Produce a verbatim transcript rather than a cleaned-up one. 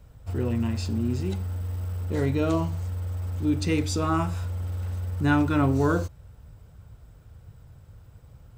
Really nice and easy. There we go. Glue tape's off. Now I'm going to work